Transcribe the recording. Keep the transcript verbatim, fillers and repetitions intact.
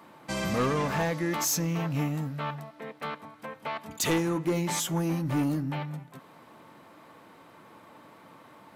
Merle Haggard singing, tailgate swinging,